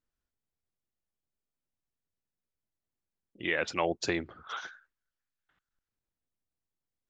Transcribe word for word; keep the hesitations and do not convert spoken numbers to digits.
Yeah, it's an old team.